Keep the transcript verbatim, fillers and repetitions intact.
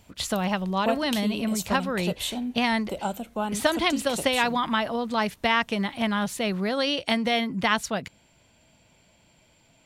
So I have a lot what of women in recovery, and the other one sometimes they'll say, I want my old life back, and, and I'll say, really? And then that's what